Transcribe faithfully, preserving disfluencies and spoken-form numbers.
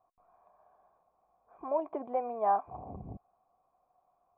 мультик для меня